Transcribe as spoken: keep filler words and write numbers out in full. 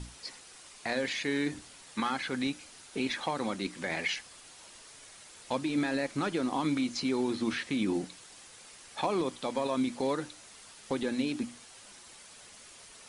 Első, második és harmadik vers. Abimelek nagyon ambíciózus fiú. Hallotta valamikor, hogy a nép